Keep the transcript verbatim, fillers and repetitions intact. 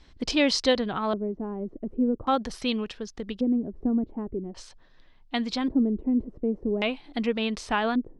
The tears stood in Oliver's eyes as he recalled the scene which was the beginning of so much happiness, and the gentleman turned his face away and remained silent,